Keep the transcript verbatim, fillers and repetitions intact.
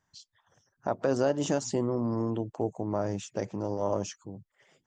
Apesar de já ser num mundo um pouco mais tecnológico